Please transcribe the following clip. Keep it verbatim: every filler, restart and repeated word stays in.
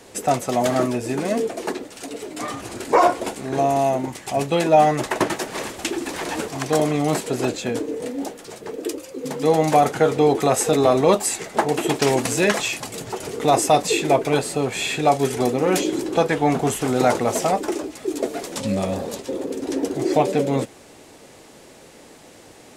Distanță la un an de zile. La al doilea an, în două mii unsprezece, două îmbarcări, două clasări la loți, opt sute optzeci, clasat și la Presov și la Buzgodroș, toate concursurile le-a clasat. Da. Foarte bun.